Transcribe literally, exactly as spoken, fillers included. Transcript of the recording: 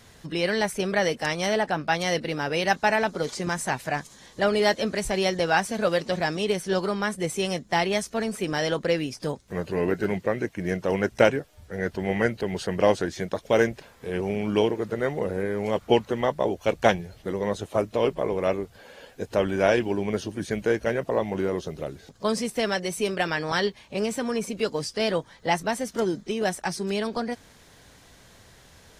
Cumplieron la siembra de caña de la campaña de primavera para la próxima zafra. La unidad empresarial de base Roberto Ramírez logró más de cien hectáreas por encima de lo previsto. Nuestro bebé tiene un plan de quinientas una hectáreas. En estos momentos hemos sembrado seiscientas cuarenta. Es un logro que tenemos, es un aporte más para buscar caña, que es lo que nos hace falta hoy para lograr estabilidad y volúmenes suficientes de caña para la molida de los centrales. Con sistemas de siembra manual, en ese municipio costero, las bases productivas asumieron con